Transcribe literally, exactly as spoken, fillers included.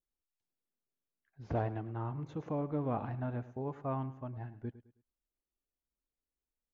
Seinem Namen zufolge war einer der Vorfahren von Herrn Bütt